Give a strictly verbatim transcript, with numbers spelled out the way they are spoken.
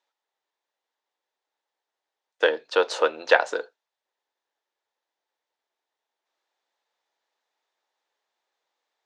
对，就纯假设。